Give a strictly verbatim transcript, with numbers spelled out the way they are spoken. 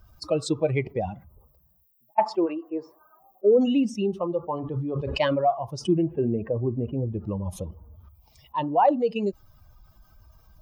It's called Super Hit Pyar. That story is only seen from the point of view of the camera of a student filmmaker who's making a diploma film. And while making a